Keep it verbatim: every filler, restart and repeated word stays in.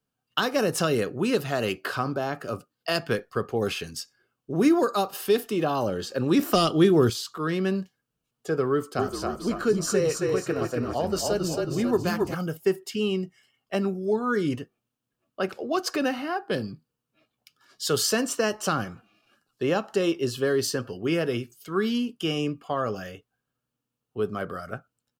I got to tell you, we have had a comeback of epic proportions. We were up fifty dollars and we thought we were screaming to the rooftops. Roof we couldn't say it quick enough. And all of a sudden, we were back down to fifteen and worried, like, what's going to happen? So since that time, the update is very simple. We had a three-game parlay with my brother,